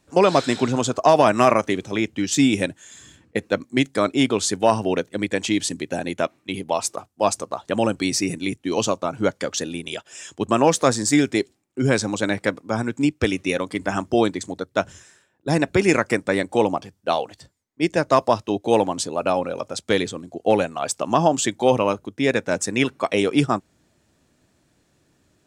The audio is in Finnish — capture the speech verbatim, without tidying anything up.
molemmat niin kuin semmoiset avainnarratiivithan liittyy siihen, että mitkä on Eaglesin vahvuudet ja miten Chiefsin pitää niitä, niihin vasta, vastata. Ja molempiin siihen liittyy osaltaan hyökkäyksen linja. Mutta mä nostaisin silti yhden semmoisen ehkä vähän nyt nippelitiedonkin tähän pointiksi, mutta että lähinnä pelirakentajien kolmannet downit. Mitä tapahtuu kolmansilla downeilla tässä pelissä on niin kuin olennaista. Mahomesin kohdalla, kun tiedetään, että se nilkka ei ole ihan